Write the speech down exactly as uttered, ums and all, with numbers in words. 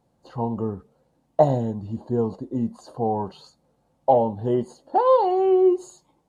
stronger, and he felt its force on his face.